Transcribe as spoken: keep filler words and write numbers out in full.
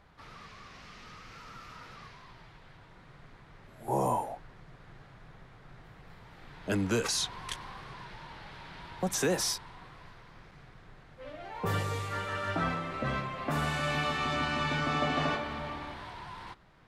Whoa. And this. What's this?